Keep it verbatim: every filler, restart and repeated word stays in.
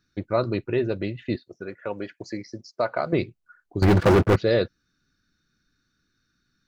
entrar numa empresa é bem difícil, você tem que realmente conseguir se destacar bem, conseguindo fazer projetos,